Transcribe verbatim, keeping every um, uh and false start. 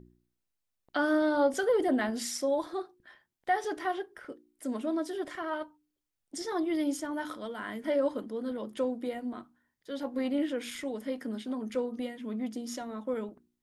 啊，这个有点难说，但是它是可怎么说呢？就是它，就像郁金香在荷兰，它也有很多那种周边嘛，就是它不一定是树，它也可能是那种周边，什么郁金香啊，或者